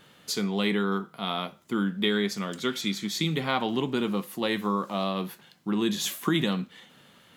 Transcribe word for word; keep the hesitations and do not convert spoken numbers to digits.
and later uh, through Darius and Artaxerxes, who seem to have a little bit of a flavor of religious freedom.